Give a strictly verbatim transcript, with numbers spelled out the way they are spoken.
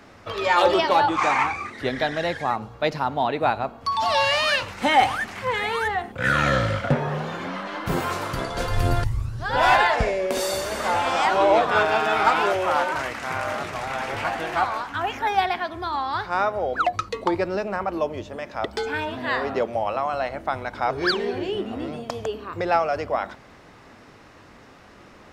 เอาหยุดก่อนหยุดก่อนฮะเถียงกันไม่ได้ความไปถามหมอดีกว่าครับแฮ่โอ้ยครับครับฝากหน่อยครับลองมาเลยครับครับเอาให้เคลียร์เลยค่ะคุณหมอครับผมคุยกันเรื่องน้ำอัดลมอยู่ใช่ไหมครับใช่ค่ะเดี๋ยวหมอเล่าอะไรให้ฟังนะครับดีดีดีค่ะไม่เล่าแล้วดีกว่า